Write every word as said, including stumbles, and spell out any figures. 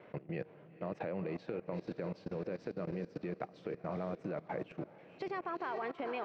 里面，然后采用雷射的方式将石头在肾脏里面直接打碎，然后让它自然排出。这项方法完全没有